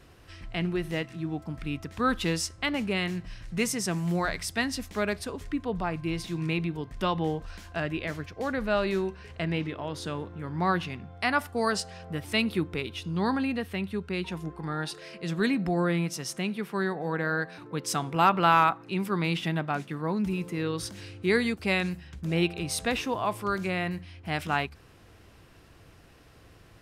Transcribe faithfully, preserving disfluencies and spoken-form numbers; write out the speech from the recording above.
And with that you will complete the purchase. And again, this is a more expensive product, so if people buy this, you maybe will double uh, the average order value and maybe also your margin. And of course, the thank you page. Normally the thank you page of WooCommerce is really boring. It says thank you for your order with some blah blah information about your own details. Here you can make a special offer again, have like